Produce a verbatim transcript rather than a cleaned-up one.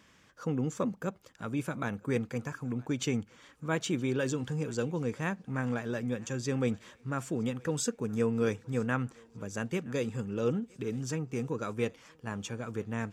không đúng phẩm cấp, vi phạm bản quyền, canh tác không đúng quy trình và chỉ vì lợi dụng thương hiệu giống của người khác mang lại lợi nhuận cho riêng mình mà phủ nhận công sức của nhiều người, nhiều năm và gián tiếp gây ảnh hưởng lớn đến danh tiếng của gạo Việt, làm cho gạo Việt Nam